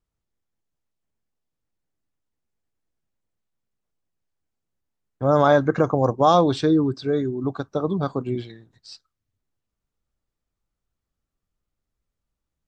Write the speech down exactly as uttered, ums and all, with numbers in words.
انا معايا البيك رقم أربعة، وشي وتري ولوكا اتاخدوا، هاخد جي جي.